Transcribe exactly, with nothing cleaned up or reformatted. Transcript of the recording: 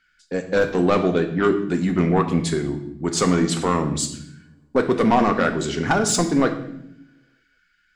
at the level that you're that you've been working to with some of these firms, like with the Monarch acquisition? How does something like